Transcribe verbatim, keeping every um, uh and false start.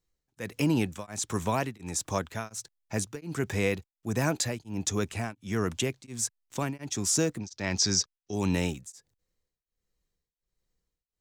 that any advice provided in this podcast has been prepared without taking into account your objectives, financial circumstances, or needs.